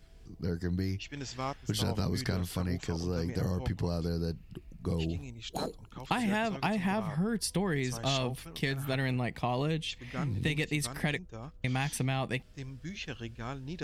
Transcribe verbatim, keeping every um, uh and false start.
there can be. Ich bin des Wartens which I thought was kind of funny because like there are people out there that go. I have I have heard stories of kids that are in like college. They get these credit, they max them out. They